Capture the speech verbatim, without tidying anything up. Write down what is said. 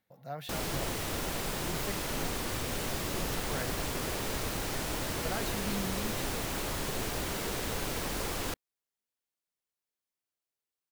Thou shalt not. You think it's great, but actually we need to.